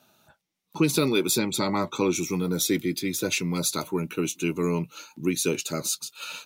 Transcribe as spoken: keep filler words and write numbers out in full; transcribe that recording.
Coincidentally, at the same time, our college was running a C P T session where staff were encouraged to do their own research tasks.